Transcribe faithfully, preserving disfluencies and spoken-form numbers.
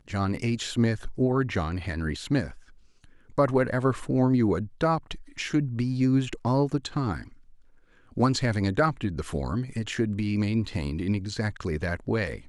John H. Smith, or John Henry Smith. But whatever form you adopt should be used all the time. Once having adopted the form, it should be maintained in exactly that way.